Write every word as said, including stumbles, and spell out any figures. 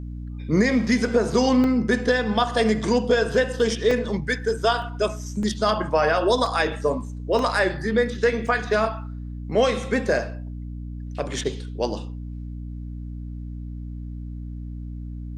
Nimm diese Personen, bitte macht eine Gruppe, setzt euch in und bitte sagt, dass es nicht Nabil war, ja? Wallah Eid sonst. Wallah Eid, die Menschen denken falsch, ja? Mois, bitte. Abgeschickt, Wallah.